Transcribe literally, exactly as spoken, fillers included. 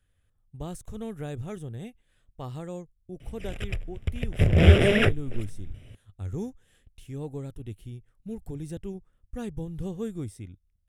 বাছখনৰ ড্ৰাইভাৰজনে পাহাৰৰ ওখ দাঁতিৰ অতি ওচৰলৈ লৈ গৈছিল আৰু থিয় গৰাটো দেখি মোৰ কলিজাটো প্ৰায় বন্ধ হৈ গৈছিল